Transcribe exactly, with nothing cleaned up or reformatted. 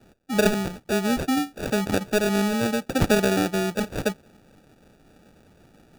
Realiza el tercer número de la deuda.